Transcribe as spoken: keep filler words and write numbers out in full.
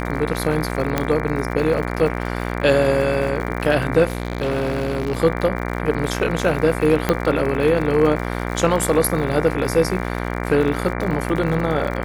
كمبيوتر ساينس، فالموضوع بالنسبة لي أكتر آه كأهداف آه الخطة، مش مش أهداف، هي الخطة الأولية اللي هو عشان أوصل أصلا للهدف الأساسي في الخطة. المفروض إن أنا